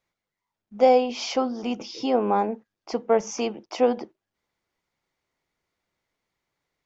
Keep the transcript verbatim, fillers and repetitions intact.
They should lead humans to perceive truth.